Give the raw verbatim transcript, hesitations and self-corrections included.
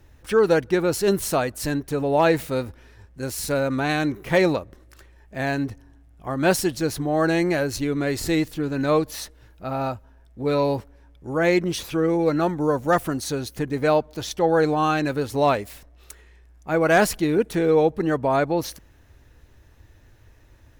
Sure, that give us insights into the life of this uh, man, Caleb. And our message this morning, as you may see through the notes, uh, will range through a number of references to develop the storyline of his life. I would ask you to open your Bibles